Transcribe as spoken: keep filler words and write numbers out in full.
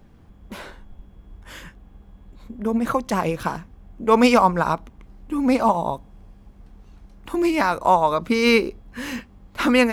โดมไม่เข้าใจค่ะโดมไม่ยอมรับโดมไม่ออกโดมไม่อยากออกอะพี่ทำยังไง